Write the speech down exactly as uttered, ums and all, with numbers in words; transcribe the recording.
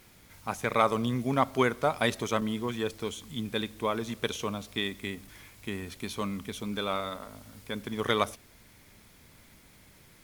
ha cerrado ninguna puerta a estos amigos y a estos intelectuales y personas que, que, que, que, son, que, son de la, que han tenido relación.